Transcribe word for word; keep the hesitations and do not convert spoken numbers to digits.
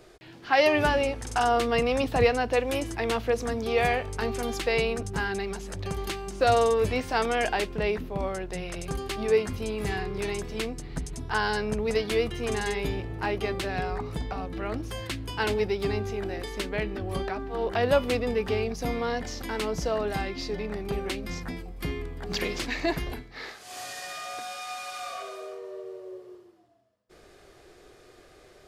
Hi everybody, uh, my name is Ariadna Termis, I'm a freshman year, I'm from Spain and I'm a center. So this summer I play for the U eighteen and U nineteen, and with the U eighteen I, I get the uh, bronze, and with the U nineteen the silver in the World Cup. So I love reading the game so much and also like shooting the mid-range trees.